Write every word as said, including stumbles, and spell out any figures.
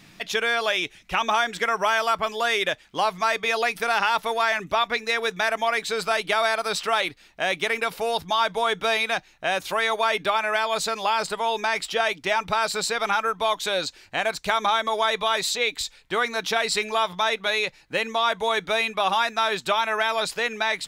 It early. Come Home's going to rail up and lead. Love May be a length and a half away and bumping there with Matamonics as they go out of the straight. Uh, getting to fourth, My Boy Bean. Uh, three away, Dinah Allison. Last of all, Max Jake down past the seven hundred boxes. And it's Come Home away by six. Doing the chasing, Love Made Me. Then My Boy Bean behind those, Dinah Alice. Then Max